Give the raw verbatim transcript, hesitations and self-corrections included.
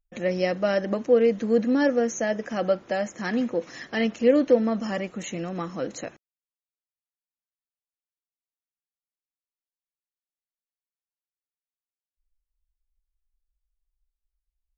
રહ્યા બાદ બપોરે ધોધમાર વરસાદ ખાબકતા સ્થાનિકો અને ખેડૂતોમાં ભારે ખુશીનો માહોલ છે.